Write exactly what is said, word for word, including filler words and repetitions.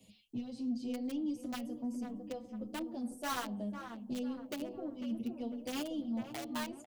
E hoje em dia nem isso mais eu consigo, porque eu fico tão cansada, e aí o tempo livre que eu tenho é mais